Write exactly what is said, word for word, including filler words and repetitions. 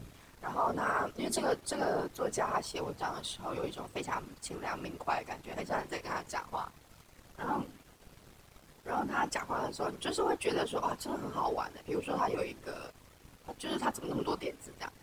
然后呢，因为这个这个作家写文章的时候有一种非常清凉明快的感觉，很像人在跟他讲话。然后，然后他讲话的时候，你就是会觉得说啊，真的很好玩的。比如说他有一个，就是他怎么那么多点子这样。